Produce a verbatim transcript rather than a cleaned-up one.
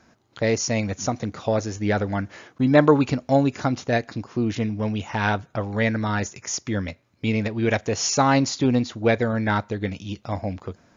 Okay, saying that something causes the other one. Remember, we can only come to that conclusion when we have a randomized experiment, meaning that we would have to assign students whether or not they're going to eat a home cooked